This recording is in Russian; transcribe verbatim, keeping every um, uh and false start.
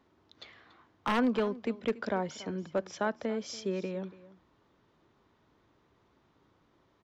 ангел ты прекрасен двадцатая серия